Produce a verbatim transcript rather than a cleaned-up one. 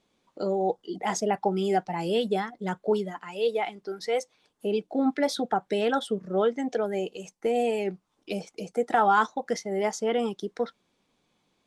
o hace la comida para ella, la cuida a ella. Entonces, él cumple su papel o su rol dentro de este, este trabajo que se debe hacer en equipos